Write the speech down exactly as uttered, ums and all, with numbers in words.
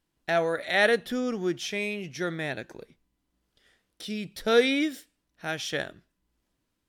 our attitude would change dramatically. Ki toiv Hashem.